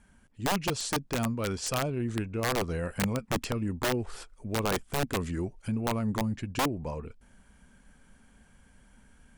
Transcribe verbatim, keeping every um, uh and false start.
You just sit down by the side of your daughter there and let me tell you both what I think of you and what I'm going to do about it.